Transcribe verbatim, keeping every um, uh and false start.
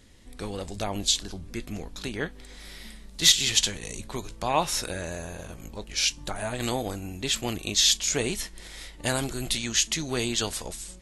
go a level down, it's a little bit more clear. This is just a, a crooked path, uh, well, just diagonal, and this one is straight. And I'm going to use two ways of, of